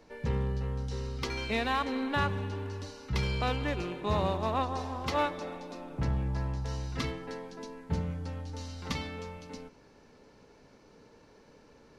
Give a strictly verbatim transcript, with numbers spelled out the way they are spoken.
And I'm not a little boy.